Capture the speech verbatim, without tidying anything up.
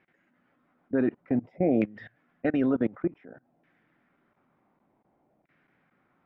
that it contained any living creature.